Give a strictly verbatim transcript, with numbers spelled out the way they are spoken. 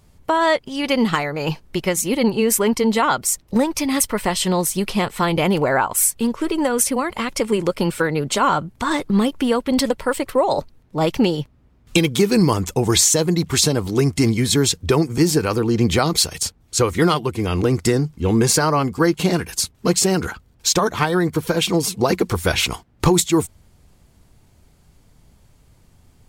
But you didn't hire me because you didn't use LinkedIn Jobs. LinkedIn has professionals you can't find anywhere else, including those who aren't actively looking for a new job, but might be open to the perfect role, like me. In a given month, over seventy percent of LinkedIn users don't visit other leading job sites. So if you're not looking on LinkedIn, you'll miss out on great candidates, like Sandra. Start hiring professionals like a professional. Post your